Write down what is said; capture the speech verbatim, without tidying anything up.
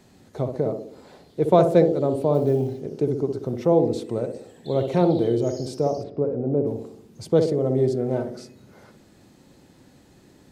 cock up. If I think that I'm finding it difficult to control the split, what I can do is I can start the split in the middle, especially when I'm using an axe.